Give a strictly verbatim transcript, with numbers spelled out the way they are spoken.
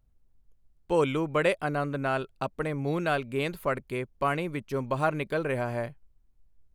ਭੋਲੂ ਬੜੇ ਅਨੰਦ ਨਾਲ ਆਪਣੇ ਮੂੰਹ ਨਾਲ ਗੇਂਦ ਫੜ ਕੇ ਪਾਣੀ ਵਿੱਚੋਂ ਬਾਹਰ ਨਿਕਲ ਰਿਹਾ ਹੈ।